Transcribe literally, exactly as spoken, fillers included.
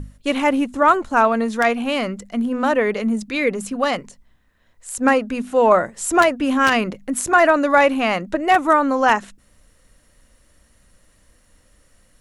Yet had he Throngplow in his right hand, and he muttered in his beard as he went, "Smite before, smite behind, and smite on the right hand, but never on the left."